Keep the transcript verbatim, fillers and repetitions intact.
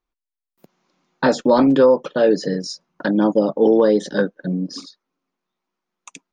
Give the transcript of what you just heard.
As one door closes, another always opens.